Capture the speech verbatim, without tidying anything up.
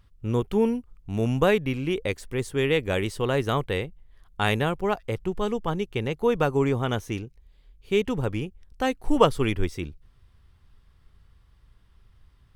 নতুন মুম্বাই-দিল্লী এক্সপ্ৰেছৱে'ৰে গাড়ী চলাই যাওঁতে আইনাৰ পৰা এটোপালো পানী কেনেকৈ বাগৰি অহা নাছিল সেইটো ভাবি তাই খুব আচৰিত হৈছিল।